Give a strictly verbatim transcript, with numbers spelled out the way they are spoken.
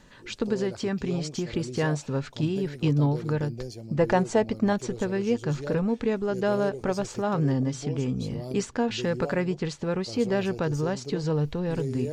чтобы затем принести христианство в Киев и Новгород. До конца пятнадцатого века в Крыму преобладало православное население, искавшее покровительство Руси даже под властью Золотой Орды.